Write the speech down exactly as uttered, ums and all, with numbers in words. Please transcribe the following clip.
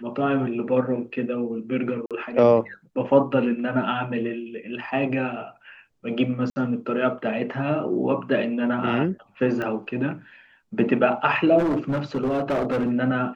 المطاعم اللي بره وكده والبرجر والحاجات دي، اه. بفضل ان انا اعمل ال- الحاجة، بجيب مثلا الطريقة بتاعتها وابدأ ان انا امم. انفذها وكده، بتبقى احلى، وفي نفس الوقت اقدر ان انا